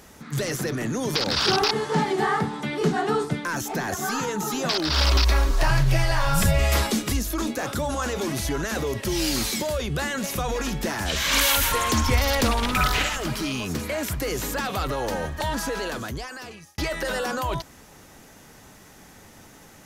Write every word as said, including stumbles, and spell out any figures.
Desde menudo hasta C N C O. Disfruta cómo han evolucionado tus boy bands favoritas. Ranking este sábado, once de la mañana y siete de la noche.